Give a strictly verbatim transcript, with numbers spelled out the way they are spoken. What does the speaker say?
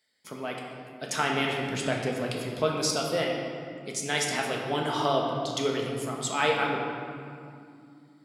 from like a time management perspective, like if you're plugging this stuff in, it's nice to have like one hub to do everything from. So I, I'm